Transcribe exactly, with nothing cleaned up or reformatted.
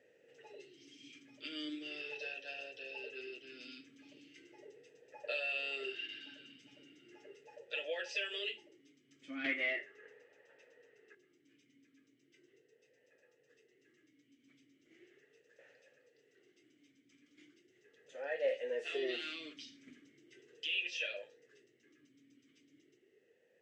Um, uh, da, da, da, da, da. Uh, an award ceremony? Try that. Try that, and I see. Game show.